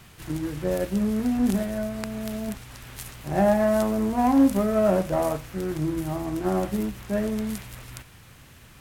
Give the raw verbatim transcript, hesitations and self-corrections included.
She's dead in hell. Alan longed for a doctor, he hung out his face.